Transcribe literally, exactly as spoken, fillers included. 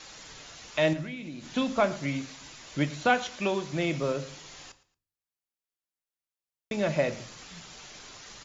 And really, two countries with such close neighbors moving ahead